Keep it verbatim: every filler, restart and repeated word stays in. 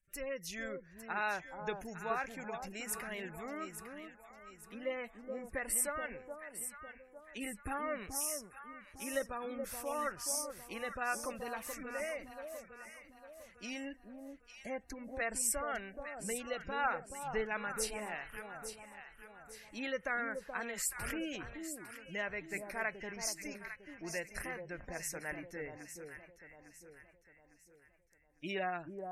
C'est Dieu a de pouvoir qu'il utilise quand il veut. Il est une personne. Il pense. Il n'est pas une force. Il n'est pas comme de la fumée. Il est une personne, mais il n'est pas de la matière. Il est un, un esprit, mais avec des caractéristiques ou des traits de personnalité. Il a